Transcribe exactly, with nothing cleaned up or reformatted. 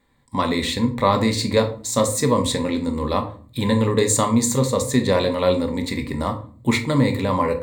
Malaysian പ്രാദേശിക സസ്യവംശങ്ങളിൽ നിന്നുള്ള ഇനങ്ങളുടെ സമ്മിശ്ര സസ്യജാലങ്ങളാൽ നിർമ്മിച്ചിരിക്കുന്ന ഉഷ്ണമേഖലാ മഴക്കാല